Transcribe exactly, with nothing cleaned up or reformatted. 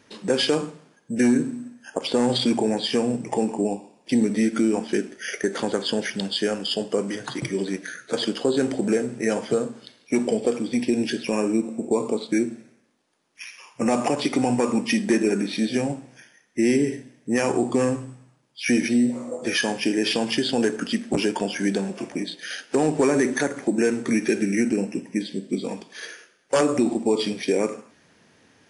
d'achat, deux, absence de convention de compte courant, qui me dit que en fait les transactions financières ne sont pas bien sécurisées. Ça c'est le troisième problème. Et enfin, je constate aussi qu'il y a une gestion à vue. Pourquoi? Parce que on n'a pratiquement pas d'outils d'aide à la décision et il n'y a aucun suivi des chantiers. Les chantiers sont des petits projets qu'on suit dans l'entreprise. Donc voilà les quatre problèmes que l'état de lieu de l'entreprise me présente. Pas de reporting fiable,